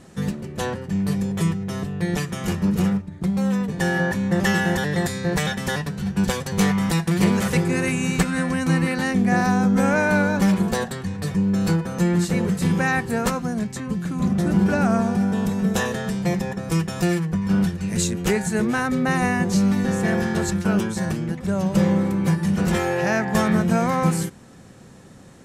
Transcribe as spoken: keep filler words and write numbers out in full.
My matches and was closing the door. Have one of those